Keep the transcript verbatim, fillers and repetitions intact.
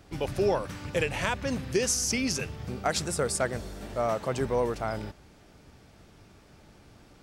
before, and it happened this season. Actually, this is our second uh, quadruple overtime.